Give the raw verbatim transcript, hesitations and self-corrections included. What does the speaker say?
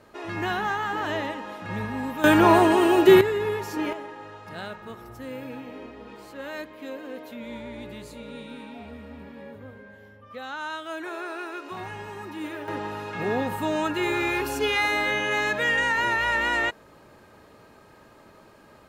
Noël, nous venons du ciel t'apporter ce que tu désires, car le bon Dieu au fond du ciel